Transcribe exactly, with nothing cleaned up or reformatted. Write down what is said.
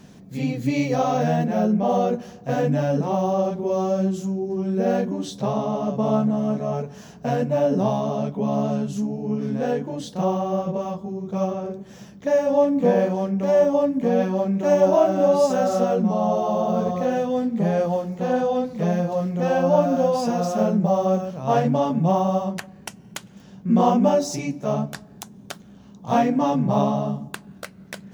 Vivía en el mar, en el agua azul, le gustaba nadar, en el agua azul le gustaba jugar. ¡Qué hondo, qué hondo, qué hondo, qué hondo, qué hondo es el mar! ¡Qué hondo, qué hondo, qué hondo, qué hondo, qué hondo es el mar! ¡Ay, mamá! Mamacita, ay, mamá.